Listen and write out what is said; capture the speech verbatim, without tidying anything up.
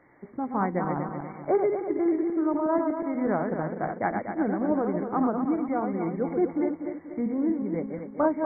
Kısma fayda verir. Evet, belirli sınırlamalar getirebilir arkadaşlar. Yani sınırlama olabilir ama bir canlıyı yok etmek dediğimiz gibi baş